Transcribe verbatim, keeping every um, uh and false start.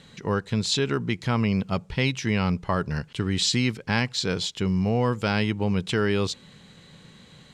or consider becoming a Patreon partner to receive access to more valuable materials.